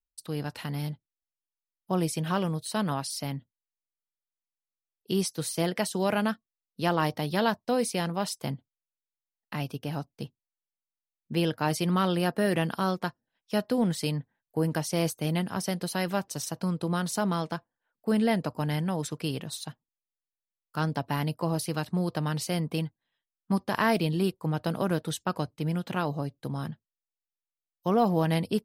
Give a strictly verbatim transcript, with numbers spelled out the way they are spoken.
istuivat häneen. Olisin halunnut sanoa sen. Istu selkä suorana ja laita jalat toisiaan vasten, äiti kehotti. Vilkaisin mallia pöydän alta ja tunsin, kuinka seesteinen asento sai vatsassa tuntumaan samalta kuin lentokoneen nousukiidossa. Kantapääni kohosivat muutaman sentin, mutta äidin liikkumaton odotus pakotti minut rauhoittumaan. Olohuoneen